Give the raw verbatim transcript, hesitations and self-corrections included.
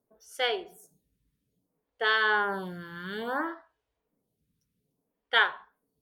seis. Ta, ta.